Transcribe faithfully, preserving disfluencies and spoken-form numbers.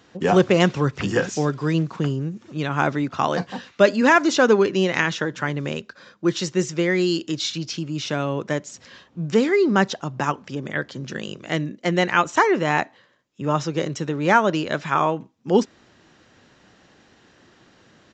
yeah. Flipanthropy yes. or Green Queen, you know, however you call it. But you have the show that Whitney and Asher are trying to make, which is this very H G T V show that's very much about the American dream. And and then outside of that, you also get into the reality of how most